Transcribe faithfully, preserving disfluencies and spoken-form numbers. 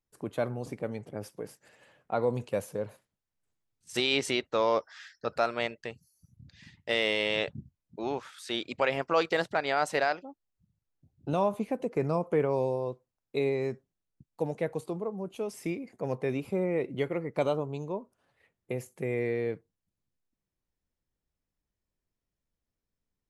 escuchar música mientras pues hago mi quehacer. Sí, sí, todo, totalmente. Eh, uf, sí. Y por ejemplo, ¿hoy tienes planeado hacer algo? No, fíjate que no, pero eh, como que acostumbro mucho, sí, como te dije, yo creo que cada domingo, este,